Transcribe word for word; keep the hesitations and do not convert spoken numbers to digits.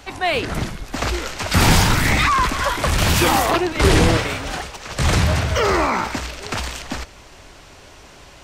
Me! What are they doing?